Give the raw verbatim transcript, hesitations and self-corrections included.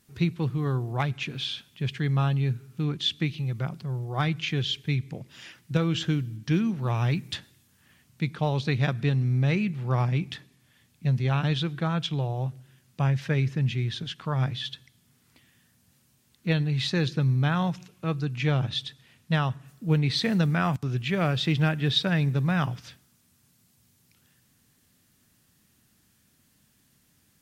people who are righteous. Just to remind you who it's speaking about, the righteous people. Those who do right because they have been made right in the eyes of God's law by faith in Jesus Christ. And he says the mouth of the just. Now, when he's saying the mouth of the just, he's not just saying the mouth.